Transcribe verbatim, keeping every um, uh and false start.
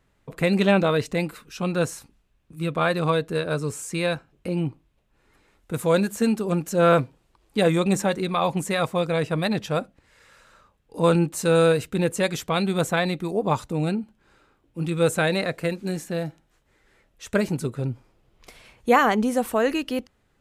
kennengelernt, aber ich denke schon, dass wir beide heute also sehr eng befreundet sind. Und äh, ja, Jürgen ist halt eben auch ein sehr erfolgreicher Manager. Und äh, ich bin jetzt sehr gespannt, über seine Beobachtungen und über seine Erkenntnisse sprechen zu können. Ja, in dieser Folge geht